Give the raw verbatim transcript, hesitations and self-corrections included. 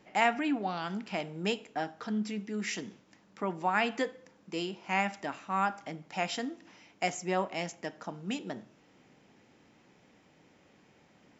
everyone can make a contribution, provided they have the heart and passion as well as the commitment.